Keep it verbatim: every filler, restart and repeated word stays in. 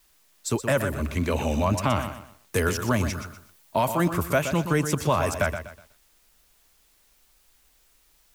so everyone can go home on time. There's Grainger, offering professional-grade supplies back...